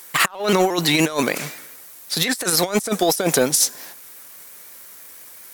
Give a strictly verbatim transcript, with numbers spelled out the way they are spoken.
how in the world do you know me? So Jesus has this one simple sentence